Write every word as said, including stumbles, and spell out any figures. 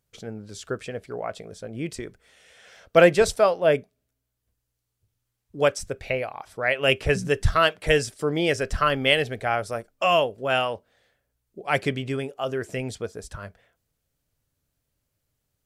in the description if you're watching this on YouTube. But I just felt like, what's the payoff, right? Like, because the time, because for me as a time management guy, I was like, oh, well, I could be doing other things with this time.